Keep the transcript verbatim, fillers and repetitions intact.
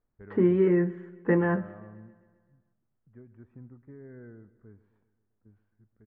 Sí, Pero, es o tenaz. sea, yo, yo siento que, pues, pues, pues